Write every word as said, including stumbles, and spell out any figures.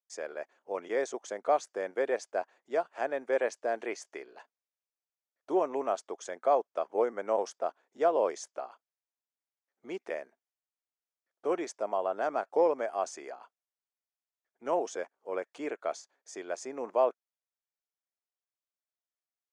on Jeesuksen kasteen vedestä ja hänen verestään ristillä. Tuon lunastuksen kautta voimme nousta ja loistaa. Miten? Todistamalla nämä kolme asiaa. Nouse, ole kirkas, sillä sinun val-